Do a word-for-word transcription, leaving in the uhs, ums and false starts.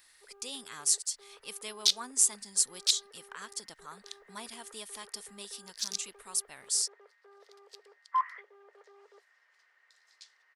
Ding asked if there were one sentence which, if acted upon, might have the effect of making a country prosperous.